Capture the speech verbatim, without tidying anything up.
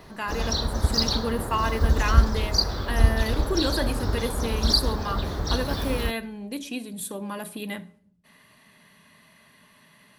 Magari alla professione che vuole fare da grande, eh, ero curiosa di sapere se, insomma, avevate mm, deciso, insomma, alla fine.